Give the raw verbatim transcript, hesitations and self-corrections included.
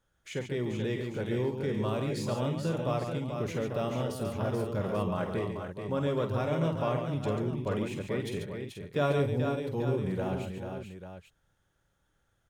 શિક્ષકે ઉલ્લેખ કર્યો કે મારી સમાંતર પાર્કિંગ કુશળતામાં સુધારો કરવા માટે મને વધારાના પાઠની જરૂર પડી શકે છે, ત્યારે હું થોડો નિરાશ છું.